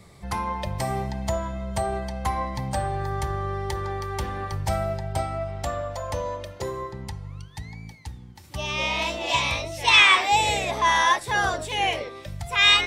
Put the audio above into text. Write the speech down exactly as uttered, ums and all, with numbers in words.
炎炎夏日何处去？